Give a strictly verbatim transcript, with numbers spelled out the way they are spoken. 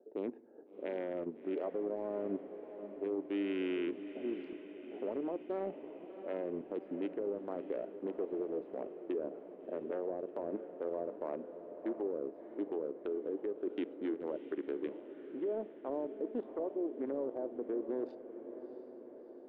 fifteenth, and the other one will be he's twenty months now, and it's Nico and Micah. Nico's the littlest one, yeah, and they're a lot of fun. They're a lot of fun. Two boys, two boys. So I guess it keeps you and the West pretty busy. Yeah, um, it's a struggle, you know, having the business.